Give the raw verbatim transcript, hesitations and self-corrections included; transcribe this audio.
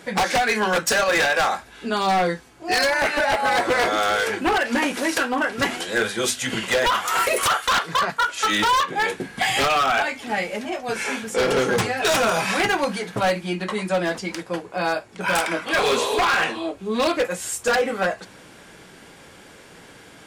I can't even retaliate, huh? No. Yeah. No. Not at me, please don't, not at me. It was your stupid game. Shit. Right. Okay, and that was Super Super Trivia. Whether we'll get to play it again depends on our technical uh, department. It was fun! Look at the state of it.